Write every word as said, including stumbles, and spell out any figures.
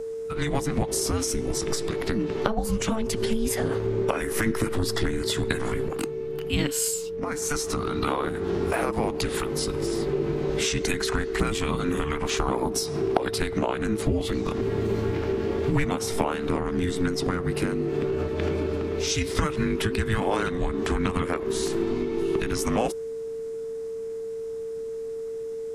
He wasn't what Cersei was expecting. I wasn't trying to please her. I think that was clear to everyone. Yes. My sister and I have our differences. She takes great pleasure in her little charades. I take mine in thwarting them. We must find our amusements where we can. She threatened to give your Iron One to another house. It is the most